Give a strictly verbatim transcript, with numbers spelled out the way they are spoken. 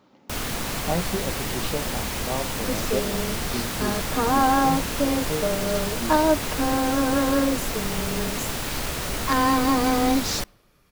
I C applications are now provided in a pocket full of puzzles. I